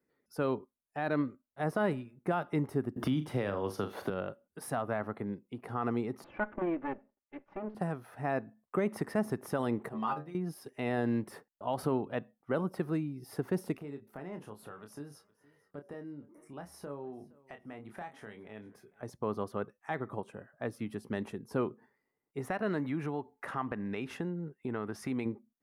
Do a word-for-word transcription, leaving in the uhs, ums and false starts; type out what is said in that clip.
So, Adam, as I got into the details of the South African economy, it struck me that it seems to have had great success at selling commodities and also at relatively sophisticated financial services, but then less so at manufacturing and I suppose also at agriculture, as you just mentioned. So is that an unusual combination, you know, the seeming